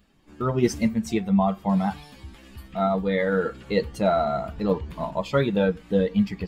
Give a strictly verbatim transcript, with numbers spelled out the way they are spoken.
earliest infancy of the mod format, uh, where it uh, it'll I'll show you the the intricacies